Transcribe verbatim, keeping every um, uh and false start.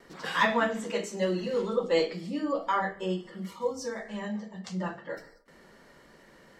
I wanted to get to know you a little bit. You are a composer and a conductor.